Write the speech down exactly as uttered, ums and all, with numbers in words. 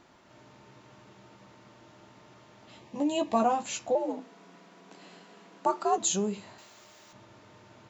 Мне пора в школу. Пока, Джой.